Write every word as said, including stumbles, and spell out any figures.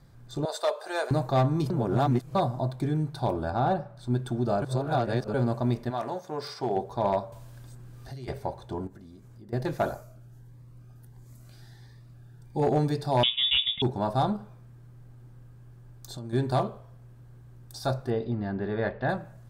Så la oss da prøve noe midtmålet mitt da, at grunntallet her, som er to der, så har jeg prøve noe midt imellom for å se hva prefaktoren blir i det tilfellet. Og om vi tar to komma fem som grunntall, setter det inn i en deriverte,